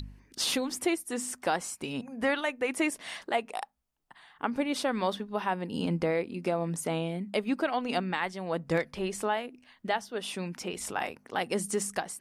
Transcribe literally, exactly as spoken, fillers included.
Shrooms taste disgusting. They're like, they taste like, I'm pretty sure most people haven't eaten dirt. You get what I'm saying? If you could only imagine what dirt tastes like, that's what shroom tastes like. Like, it's disgusting.